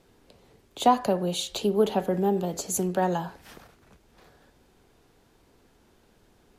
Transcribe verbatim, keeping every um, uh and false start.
Jacka wished he would have remembered his umbrella.